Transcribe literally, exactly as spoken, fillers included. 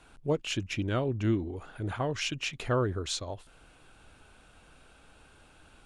What should she now do, and how should she carry herself?